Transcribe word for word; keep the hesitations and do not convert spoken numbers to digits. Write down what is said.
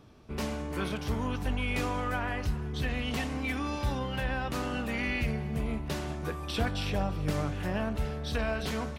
There's a truth in your eyes saying you'll never leave me. The touch of your hand says you'll